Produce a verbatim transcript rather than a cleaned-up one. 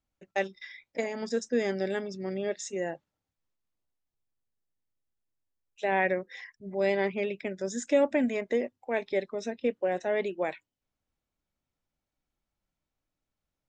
¿Qué tal? Quedemos estudiando en la misma universidad. Claro. Bueno, Angélica, entonces quedo pendiente cualquier cosa que puedas averiguar.